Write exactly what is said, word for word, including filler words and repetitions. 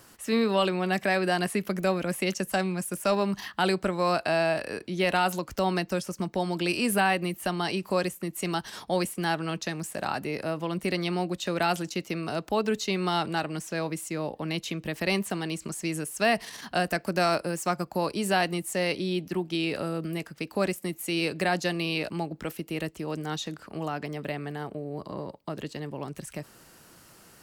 Svi mi volimo na kraju dana se ipak dobro osjećati samima sa sobom, ali upravo e, je razlog tome to što smo pomogli i zajednicama i korisnicima, ovisi naravno o čemu se radi. E, volontiranje je moguće u različitim područjima, naravno sve ovisi o, o nečijim preferencama, nismo svi za sve, e, tako da e, svakako i zajednice i drugi e, nekakvi korisnici, građani mogu profitirati od našeg ulaganja vremena u o, određene volonterske